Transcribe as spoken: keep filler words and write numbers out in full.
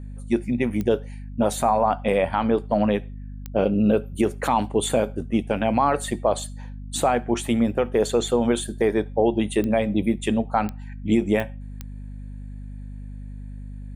gjithë individet në salla e Hamiltonit në gjithë kampuset ditën e martë, sipas saj pushtimin ndërtesës së universitetit po udhëhiqet nga individ që nuk kanë lidhje